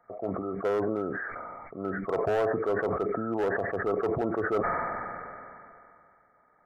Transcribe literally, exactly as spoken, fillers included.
cumplir todos mis, mis propósitos, objetivos, hasta cierto punto ser